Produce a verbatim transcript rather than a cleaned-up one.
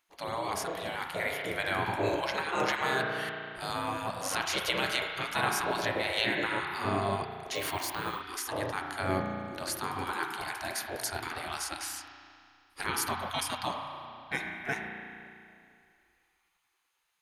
To jo, já jsem viděl nějaký rychlý video. Možná můžeme uh, začít tímhletím. A teda samozřejmě je na uh, GeForce Now a stejně tak uh, dostává nějaký R T X funkce a D L S S. Já z toho koukal na to?